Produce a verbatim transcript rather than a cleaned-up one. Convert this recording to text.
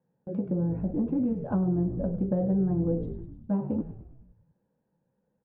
in particular has introduced elements of Tibetan language, rapping